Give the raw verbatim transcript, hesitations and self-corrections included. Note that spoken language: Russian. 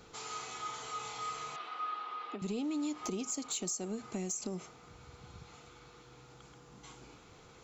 времени тридцать часовых поясов